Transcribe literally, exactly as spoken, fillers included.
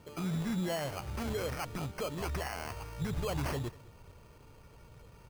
Une lumière, une heure rapide comme l'éclair. Le toit des celles de...